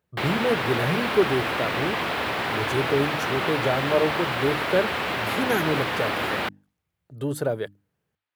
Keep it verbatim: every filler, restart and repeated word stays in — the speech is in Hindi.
भी मैं गिलहरी को देखता हूँ, मुझे तो इन छोटे जानवरों को देखकर घिन आने लग जाती है। दूसरा व्यक्ति